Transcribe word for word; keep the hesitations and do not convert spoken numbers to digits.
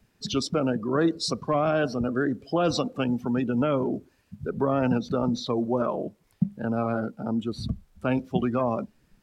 It's just been a great surprise and a very pleasant thing for me to know that Brian has done so well. And I, I'm just thankful to God.